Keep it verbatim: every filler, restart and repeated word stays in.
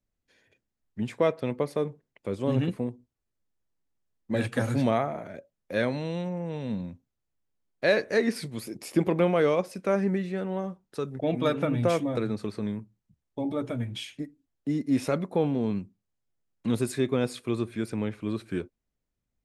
vinte e quatro, ano passado. Faz um ano que eu Uhum. fumo. Mas, É, tipo, cara. fumar é um. É, é isso, tipo, se se tem um problema maior, você tá remediando lá, sabe? Não, não tá Completamente, trazendo mano. solução nenhuma. Completamente. E, e, e sabe como. Não sei se você conhece filosofia, você manja de filosofia.